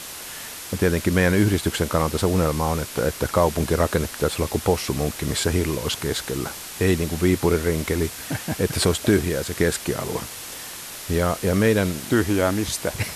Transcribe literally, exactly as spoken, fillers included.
Ja tietenkin meidän yhdistyksen kannalta se unelma on, että, että kaupunkirakenne pitäisi olla kuin possumunkki, missä hillo olisi keskellä. Ei niin kuin Viipurin rinkeli, että se olisi tyhjää se keskialue. Ja, ja meidän... Tyhjää mistä?